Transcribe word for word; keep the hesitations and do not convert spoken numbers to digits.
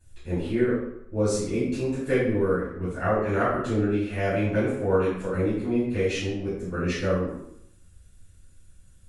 And here was the eighteenth of February without an opportunity having been afforded for any communication with the British government.